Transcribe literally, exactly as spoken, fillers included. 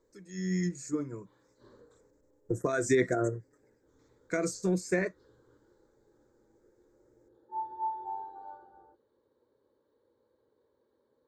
de junho. Vou fazer, cara. Cara, são sete.